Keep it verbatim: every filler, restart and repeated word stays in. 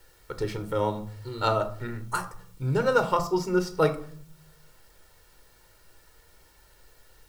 competition film. Mm. Uh, mm. I, none of the hustles in this, like,